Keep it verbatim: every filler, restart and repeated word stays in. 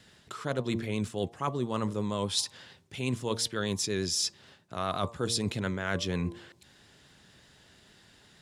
Incredibly painful, probably one of the most painful experiences uh, a person can imagine.